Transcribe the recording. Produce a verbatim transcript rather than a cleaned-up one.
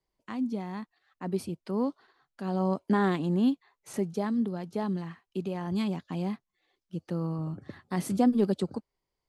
aja. Habis itu kalau nah ini sejam dua jam lah idealnya ya kayak gitu. Nah, sejam juga cukup